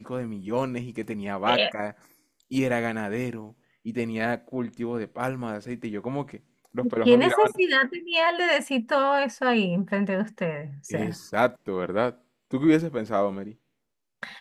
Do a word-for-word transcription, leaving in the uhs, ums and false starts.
cinco de millones y que tenía vaca y era ganadero y tenía cultivo de palma, de aceite. Y yo como que los pelos ¿Qué me miraban. necesidad tenía él de decir todo eso ahí enfrente de ustedes? O sea, Exacto, ¿verdad? ¿Tú qué hubieses pensado, Mary?